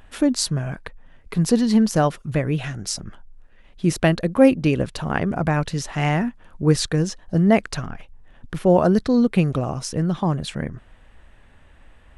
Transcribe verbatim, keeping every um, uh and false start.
Fridsmerk considered himself very handsome. He spent a great deal of time about his hair, whiskers, and necktie, before a little looking-glass in the harness-room.